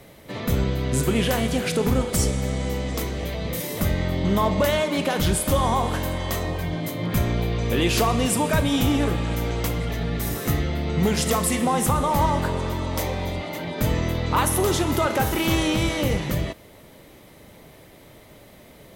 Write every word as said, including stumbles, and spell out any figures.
Сближай тех, что брось. Но, бэби, как жесток лишенный звука мир. Мы ждем седьмой звонок, а слышим только три.